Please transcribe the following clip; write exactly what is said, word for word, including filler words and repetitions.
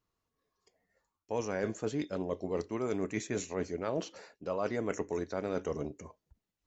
Posa èmfasi en la cobertura de notícies regionals de l'Àrea Metropolitana de Toronto.